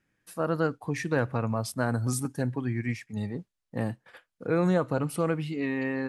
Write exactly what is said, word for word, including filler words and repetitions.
arada koşu da yaparım aslında. Yani hızlı tempolu yürüyüş bir nevi. Yani onu yaparım. Sonra bir